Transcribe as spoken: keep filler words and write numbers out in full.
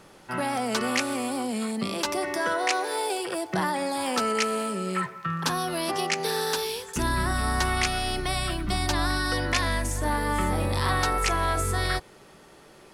It could go away if I let it. I recognize time ain't been on my side. I toss and